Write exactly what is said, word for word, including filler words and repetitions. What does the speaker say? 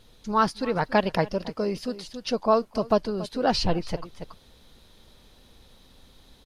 Moazturi bakarrik aitortuko dizut txoko hau topatu duzula saritzeko.